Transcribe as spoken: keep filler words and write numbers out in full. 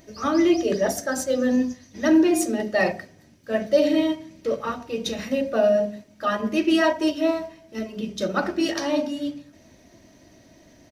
आंवले के रस का सेवन लंबे समय तक करते हैं तो आपके चेहरे पर कांति भी आती है, यानी कि चमक भी आएगी